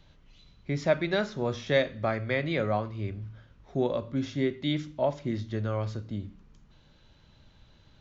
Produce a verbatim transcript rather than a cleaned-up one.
his happiness was shared by many around him who were appreciative of his generosity